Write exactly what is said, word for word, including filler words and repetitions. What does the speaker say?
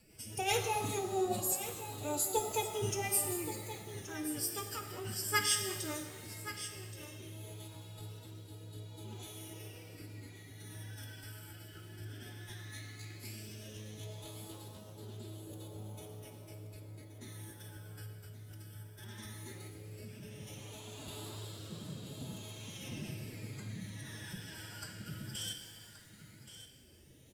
Stock up in dry food and stock up on fresh water. Fresh water.